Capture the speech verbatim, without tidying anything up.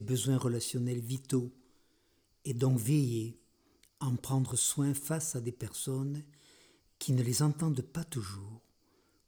besoins relationnels vitaux et donc veiller à en prendre soin face à des personnes qui ne les entendent pas toujours